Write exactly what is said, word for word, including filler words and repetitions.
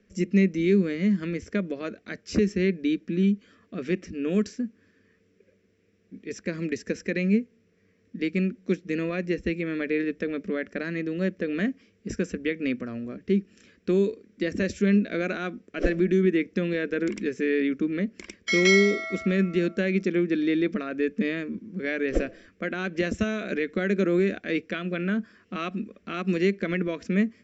जितने दिए हुए हैं हम इसका बहुत अच्छे से डीपली और विथ नोट्स इसका हम डिस्कस करेंगे। लेकिन कुछ दिनों बाद जैसे कि मैं मटेरियल जब तक मैं प्रोवाइड करा नहीं दूंगा जब तक मैं इसका सब्जेक्ट नहीं पढ़ाऊंगा, ठीक। तो जैसा स्टूडेंट अगर आप अदर वीडियो भी देखते होंगे अदर जैसे यूट्यूब में, तो उसमें ये होता है कि चलो जल्दी जल्दी पढ़ा देते हैं वगैरह ऐसा, बट आप जैसा रिक्वायर्ड करोगे एक काम करना, आप आप मुझे कमेंट बॉक्स में